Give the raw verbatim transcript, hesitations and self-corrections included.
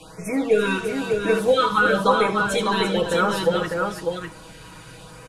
vu le, le voir dans les routines, dans les matins, souvent.